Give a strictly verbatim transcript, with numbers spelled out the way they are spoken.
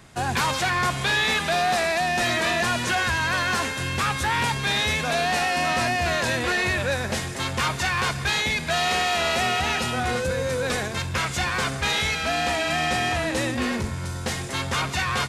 I'll try, baby. I'll try. I'll try, baby. I'll try, baby. I'll try, baby. I'll try.